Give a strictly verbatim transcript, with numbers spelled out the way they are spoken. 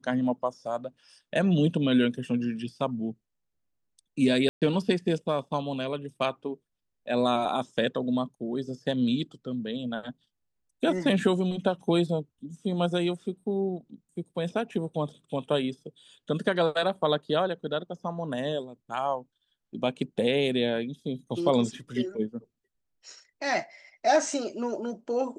carne mal passada é muito melhor em questão de, de sabor. E aí eu não sei se essa salmonela de fato ela afeta alguma coisa, se é mito também, né? Porque assim, a gente ouve muita coisa, enfim, mas aí eu fico, fico pensativo quanto, quanto a isso. Tanto que a galera fala que, olha, cuidado com a salmonela, tal, bactéria, enfim, ficam falando esse tipo de coisa. É, é assim, no, no porco,